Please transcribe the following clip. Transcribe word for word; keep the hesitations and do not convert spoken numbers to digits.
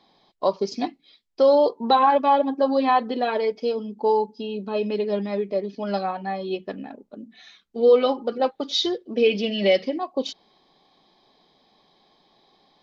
Office में। तो बार बार मतलब वो याद दिला रहे थे उनको कि भाई मेरे घर में अभी टेलीफोन लगाना है, ये करना है, वो करना है। वो लोग मतलब कुछ भेज ही नहीं रहे थे ना कुछ।